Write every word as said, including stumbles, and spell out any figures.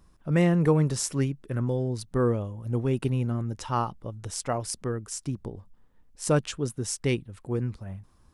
A man going to sleep in a mole's burrow and awakening on the top of the Strasbourg steeple. Such was the state of Gwynplaine.